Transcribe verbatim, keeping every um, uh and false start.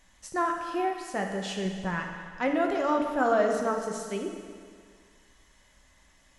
"Snark here," said the shrewd Bat. "I know the old fellow is not asleep."